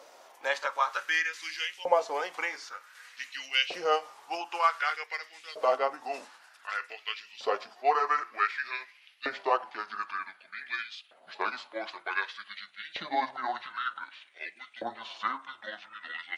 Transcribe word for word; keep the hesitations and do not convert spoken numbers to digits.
Nesta quarta-feira surgiu a informação na imprensa de que o West Ham voltou à carga para contratar Gabigol. A reportagem do site Forever West Ham destaca que a diretoria do clube inglês está disposta a pagar cerca de vinte e dois milhões de libras, algo em torno de cento e doze milhões